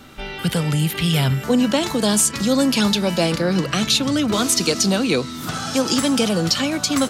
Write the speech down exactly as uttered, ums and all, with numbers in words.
with Aleve P M. When you bank with us, you'll encounter a banker who actually wants to get to know you. You'll even get an entire team of